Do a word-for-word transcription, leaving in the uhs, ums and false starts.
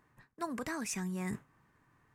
弄不到香烟。